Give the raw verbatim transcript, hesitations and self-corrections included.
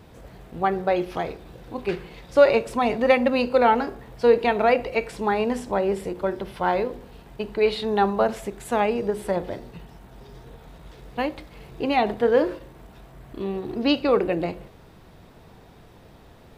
one by five. Okay, so x minus the random equal ആണ്. So you can write x minus y is equal to five. Equation number six ആയി, ഇത് seven. Right? ഇനി അടുത്തത് v ക്ക് കൊടുക്കണ്ടേ?